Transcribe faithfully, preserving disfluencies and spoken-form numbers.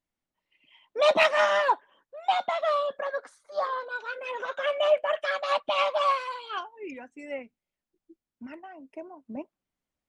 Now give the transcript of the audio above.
¡Me pegó! ¡Me pegué! ¡Producción! ¡Hagan algo con él porque me pegué! Y yo así de, mana, ¿en qué momento?